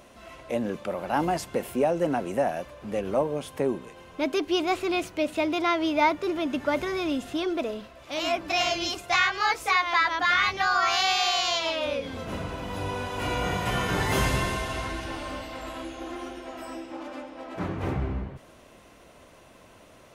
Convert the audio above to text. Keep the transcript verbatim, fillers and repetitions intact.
en el programa especial de Navidad de Logos T V. No te pierdas el especial de Navidad del veinticuatro de diciembre. ¡Entrevistamos a Papá Noel!